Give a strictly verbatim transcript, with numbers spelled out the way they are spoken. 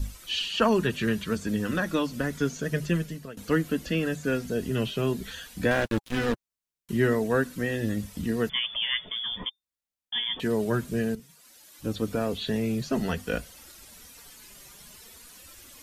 show that you're interested in him. And that goes back to Second Timothy like three fifteen. It says that, you know, show God that you're you're a workman and you're a, you're a workman that's without shame, something like that.